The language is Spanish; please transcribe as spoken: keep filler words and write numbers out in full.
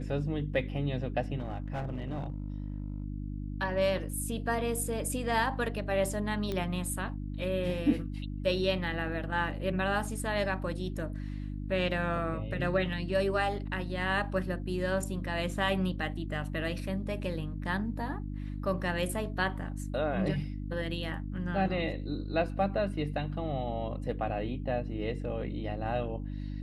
Eso es muy pequeño, eso casi no da carne, ¿no? A ver, sí parece, sí da porque parece una milanesa. Eh, te llena, la verdad. En verdad sí sabe a pollito. Pero, pero Ok. bueno, yo igual allá pues lo pido sin cabeza y ni patitas. Pero hay gente que le encanta con cabeza y patas. Yo no Ay, podría, no, no. dale, las patas sí están como separaditas y eso, y al lado.